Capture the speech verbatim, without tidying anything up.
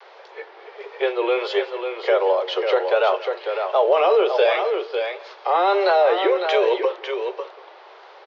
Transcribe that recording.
in the Lindsay catalog, so check that out. Check that out. Now, one other thing, on uh, YouTube,